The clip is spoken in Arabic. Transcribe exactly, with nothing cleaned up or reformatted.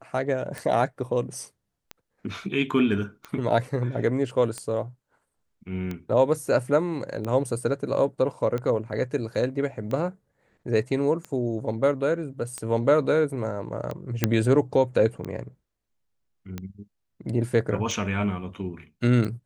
حاجة عك خالص. ايه كل ده؟ ما عج- ما عجبنيش خالص الصراحة. امم. لو هو بس أفلام اللي هو مسلسلات اللي هو أبطال خارقة والحاجات اللي الخيال دي بحبها، زي تين وولف وفامباير دايرز. بس فامباير دايرز ما, ما مش بيظهروا القوة بتاعتهم يعني. دي الفكرة. كبشر يعني على طول. امم